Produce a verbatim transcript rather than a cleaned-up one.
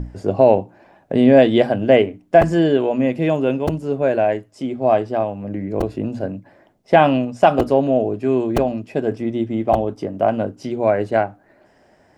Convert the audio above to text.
的时候，因为也很累，但是我们也可以用人工智慧来计划一下我们旅游行程。像上个周末我就用 ChatGPT 帮我简单的计划一下